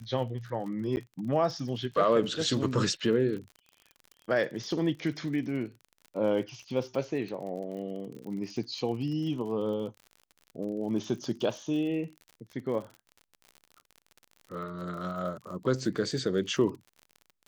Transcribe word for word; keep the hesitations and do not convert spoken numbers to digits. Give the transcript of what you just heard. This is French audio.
déjà un bon plan. Mais moi, ce dont j'ai peur, Ah ouais, parce que si on peut pas respirer. Ouais, mais si on est que tous les deux, euh, qu'est-ce qui va se passer? Genre, on, on essaie de survivre, euh, on, on essaie de se casser, on fait quoi? Euh, Après, de se casser, ça va être chaud.